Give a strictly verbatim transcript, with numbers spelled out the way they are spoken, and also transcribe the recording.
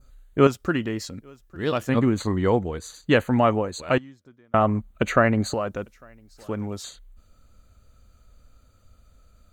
It was pretty decent. It was pretty, really? I think oh, it was from your voice. Yeah, from my voice. Wow. I used it in um, a training slide that Flynn was